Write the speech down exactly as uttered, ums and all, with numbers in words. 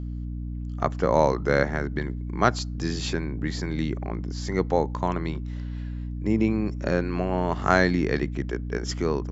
After all, there has been much decision recently on the Singapore economy needing a more highly educated and skilled